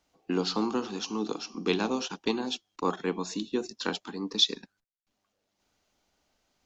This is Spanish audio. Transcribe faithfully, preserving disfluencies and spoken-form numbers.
los hombros desnudos, velados apenas por rebocillo de transparente seda.